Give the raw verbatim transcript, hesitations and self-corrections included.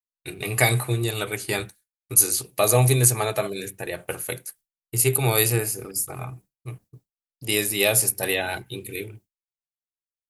en, en Cancún y en la región. Entonces, pasar un fin de semana también estaría perfecto. Y sí, como dices, o sea, diez días estaría increíble.